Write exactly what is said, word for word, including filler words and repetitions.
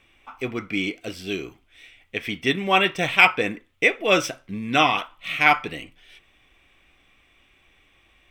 it would be a zoo. If he didn't want it to happen, it was not happening.